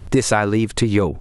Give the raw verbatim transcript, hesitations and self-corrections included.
This I leave to you.